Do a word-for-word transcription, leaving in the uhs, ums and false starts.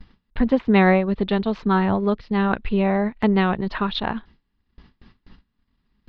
Princess Mary, with a gentle smile, looked now at Pierre and now at Natasha.